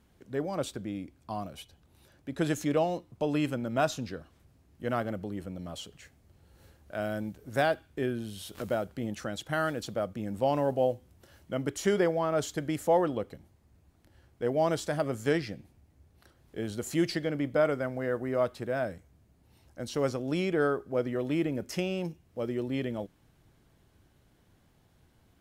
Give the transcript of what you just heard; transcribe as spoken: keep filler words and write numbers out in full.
They want us to be honest. Because if you don't believe in the messenger, you're not going to believe in the message. And that is about being transparent. It's about being vulnerable. Number two, they want us to be forward-looking. They want us to have a vision. Is the future going to be better than where we are today? And so as a leader, whether you're leading a team, whether you're leading a